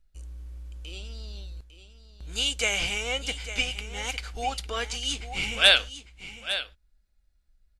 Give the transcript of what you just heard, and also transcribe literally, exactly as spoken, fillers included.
Need a hand, Big Mac, old buddy? Well, well.